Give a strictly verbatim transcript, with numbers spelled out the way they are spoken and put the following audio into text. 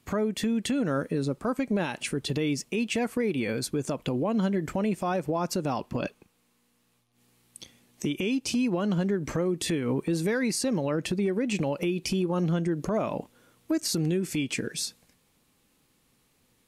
Pro two tuner is a perfect match for today's H F radios with up to one hundred twenty-five watts of output. The A T one hundred Pro two is very similar to the original A T one hundred Pro, with some new features.